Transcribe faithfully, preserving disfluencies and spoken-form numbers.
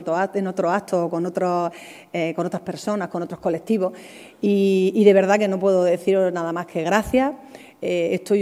en otro acto, con, otros, eh, con otras personas, con otros colectivos y, y de verdad que no puedo deciros nada más que gracias. Eh, estoy